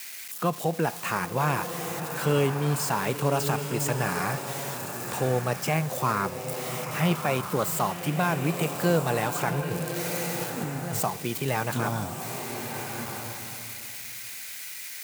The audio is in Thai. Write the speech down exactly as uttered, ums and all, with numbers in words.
ก็พบหลักฐานว่าเคยมีสายโทรศัพท์ปริศนาโทรมาแจ้งความให้ไปตรวจสอบที่บ้านวิทเทเกอร์มาแล้วครั้งหนึ่งสองปีที่แล้วนะครับ